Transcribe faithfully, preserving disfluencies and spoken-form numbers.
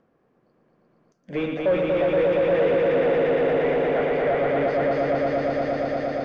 Fi'n poeni am beth i ddweud.